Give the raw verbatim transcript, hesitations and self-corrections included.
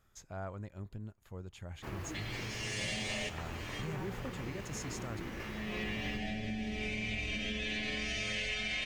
uh, when they open for the Trash Can Sessions. Uh, yeah, we're fortunate. We get to see stars.